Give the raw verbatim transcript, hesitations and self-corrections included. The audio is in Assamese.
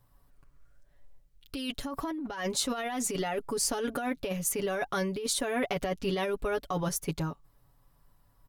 তীৰ্থখন বাঞ্চৱাৰা জিলাৰ কুশলগড় তেহছিলৰ অন্দেশ্বৰৰ এটা টিলাৰ ওপৰত অৱস্থিত।